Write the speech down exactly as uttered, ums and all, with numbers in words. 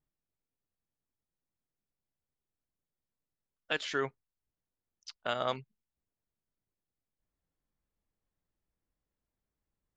That's true. Um,